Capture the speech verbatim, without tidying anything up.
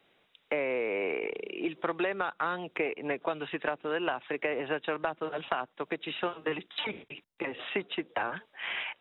Eh, il problema anche ne, quando si tratta dell'Africa è esacerbato dal fatto che ci sono delle cicliche siccità